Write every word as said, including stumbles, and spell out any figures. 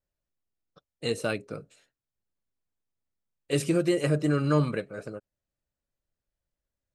Exacto. Es que eso tiene, eso tiene un nombre, pero se me-